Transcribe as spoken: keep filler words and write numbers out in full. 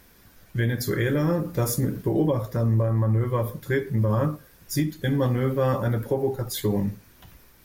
Venezuela, das mit Beobachtern beim Manöver vertreten war, sieht im Manöver eine Provokation.